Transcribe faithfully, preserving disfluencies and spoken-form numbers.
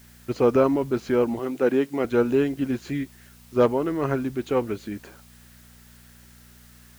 ساده اما بسیار مهم در یک مجله انگلیسی زبان محلی به چاپ رسید.